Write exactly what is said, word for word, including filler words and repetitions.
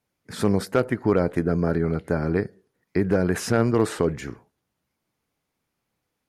Sono stati curati da Mario Natale e da Alessandro Soggiu.